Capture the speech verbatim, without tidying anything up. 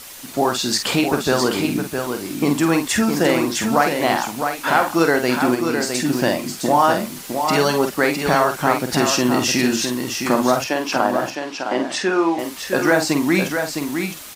Force's capability, capability in doing two in things doing two right, things now. right now. How good are they How doing these they two doing things? Two One, things. Dealing with great dealing power with competition power issues, issues from Russia and China. Russia and, China. and two, and two addressing, re- addressing region.